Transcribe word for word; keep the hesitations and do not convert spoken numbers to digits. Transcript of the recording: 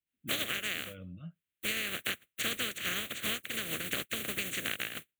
네. 이거였나? 저도 정 정확히는 모르는데 어떤 곡인지는 알아요.